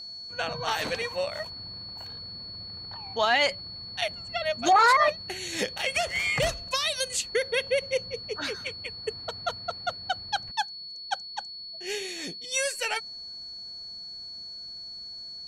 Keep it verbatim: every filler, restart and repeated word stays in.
I'm not alive anymore. What? I just got hit by what? the tree. I got hit by the tree. You said I'm